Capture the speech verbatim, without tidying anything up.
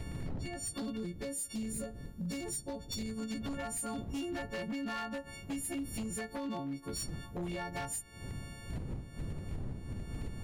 Tudo pesquisa, desportivo de duração indeterminada e sem fins econômicos. Cuiabá.